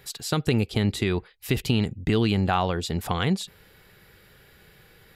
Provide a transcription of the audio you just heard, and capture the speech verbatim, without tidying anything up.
something akin to fifteen billion dollars in fines.